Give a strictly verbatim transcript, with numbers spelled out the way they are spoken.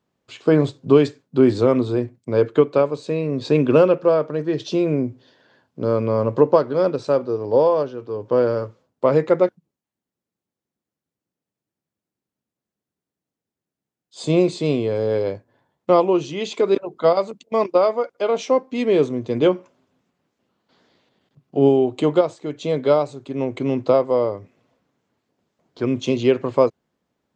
Acho que foi uns dois, dois anos aí. Na época eu tava sem, sem grana pra, pra investir em- na, na- na propaganda, sabe, da loja, do, pra, pra arrecadar. Sim, sim. É... Não, a logística daí, no caso, que mandava era a Shopee mesmo, entendeu? O que eu gasto, que eu tinha gasto, que não, que não tava, que eu não tinha dinheiro pra fazer.